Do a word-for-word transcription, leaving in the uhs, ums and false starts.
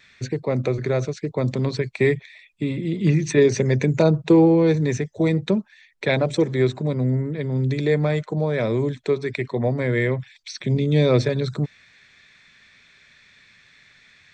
que cuántas grasas, que cuánto no sé qué, y, y- y se, se meten tanto en ese cuento, quedan absorbidos como en un, en un dilema ahí como de adultos, de que cómo me veo, es que un niño de doce años como